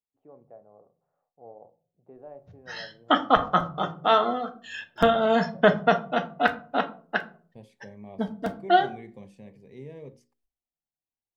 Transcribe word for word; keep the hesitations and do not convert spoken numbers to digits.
器用みたいのをデザインするのが日本確かにまあ作るのは無理かもしれないけど エーアイ を作